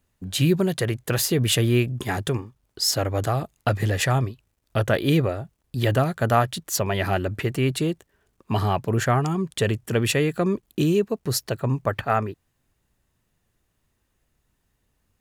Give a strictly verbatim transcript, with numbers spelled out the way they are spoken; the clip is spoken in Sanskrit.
जीवनचरित्रस्य विषये ज्ञातुं सर्वदा अभिलषामि, अत एव यदा कदाचित् समयः लभ्यते चेत् महापुरुषाणां चरित्रविषयकम् एव पुस्तकं पठामि।